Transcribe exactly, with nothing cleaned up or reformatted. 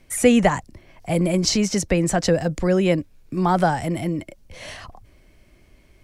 see that. And and she's just been such a, a brilliant mother. And, and